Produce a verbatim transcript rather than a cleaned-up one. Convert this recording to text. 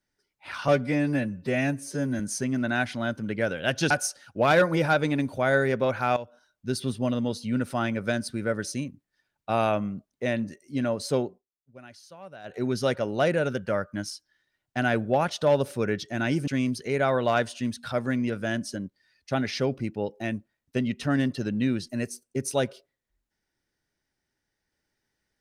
hugging and dancing and singing the national anthem together. That just, that's why aren't we having an inquiry about how this was one of the most unifying events we've ever seen? Um, and, you know, so when I saw that, it was like a light out of the darkness, and I watched all the footage, and I even streams, eight hour live streams covering the events and trying to show people. And then you turn into the news, and it's, it's like,